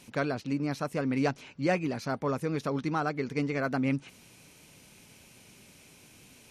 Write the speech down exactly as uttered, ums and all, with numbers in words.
las líneas hacia Almería y Águilas, a población esta última a la que el tren llegará también